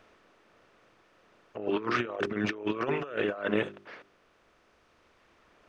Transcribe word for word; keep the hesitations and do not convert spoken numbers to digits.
Olur, yardımcı olurum da yani